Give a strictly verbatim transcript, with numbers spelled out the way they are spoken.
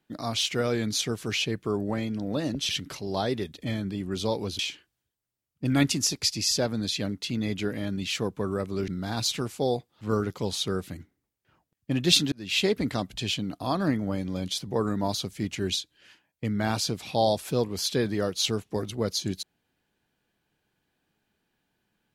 Australian surfer shaper Wayne Lynch collided, and the result was in nineteen sixty-seven, this young teenager and the shortboard revolution, masterful vertical surfing. In addition to the shaping competition honoring Wayne Lynch, the boardroom also features a massive hall filled with state-of-the-art surfboards, wetsuits,